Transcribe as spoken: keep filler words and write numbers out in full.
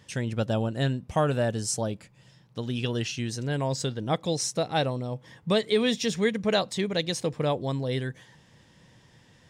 strange about that one. And part of that is like the legal issues, and then also the Knuckles stuff. I don't know, but it was just weird to put out two. But I guess they'll put out one later.